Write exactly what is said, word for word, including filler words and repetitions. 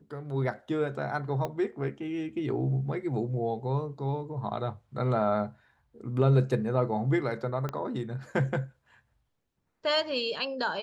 có mùi gặt chưa ta, anh cũng không biết với cái cái vụ mấy cái vụ mùa của của của họ đâu, nên là lên lịch trình cho tôi còn không biết là trong đó nó có gì nữa. Thế thì anh đợi